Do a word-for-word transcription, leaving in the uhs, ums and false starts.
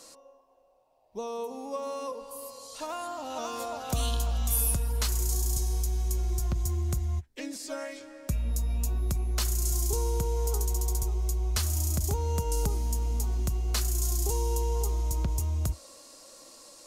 Whoa, whoa, oh. Insane.